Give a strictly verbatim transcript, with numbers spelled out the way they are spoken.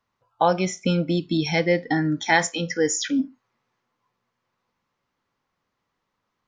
Augustine be beheaded and cast into a stream.